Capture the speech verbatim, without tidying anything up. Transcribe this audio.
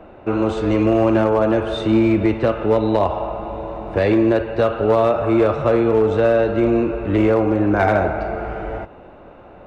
المسلمون ونفسي بتقوى الله، فإن التقوى هي خير زاد ليوم المعاد.